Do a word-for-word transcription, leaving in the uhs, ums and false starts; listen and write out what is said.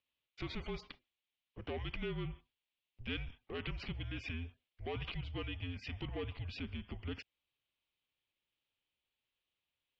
सबसे first atomic level, then atoms के मिलने से मॉलिक्यूल्स बनेंगे, सिंपल मॉलिक्यूल से कॉम्प्लेक्स